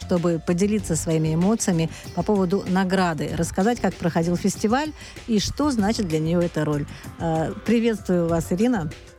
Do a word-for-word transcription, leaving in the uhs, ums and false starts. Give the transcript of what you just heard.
чтобы поделиться своими эмоциями по поводу награды, рассказать, как проходил фестиваль и что значит для нее эта роль. Приветствую вас, Ирина.